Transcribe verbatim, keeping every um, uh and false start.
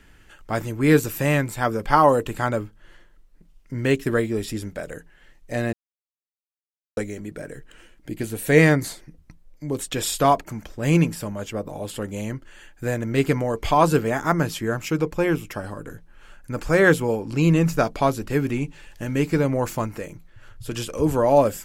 But I think we as the fans have the power to kind of make the regular season better and the game be better. Because the fans, let's just stop complaining so much about the All-Star game, then make it more positive atmosphere. I'm sure the players will try harder. And the players will lean into that positivity and make it a more fun thing. So just overall, if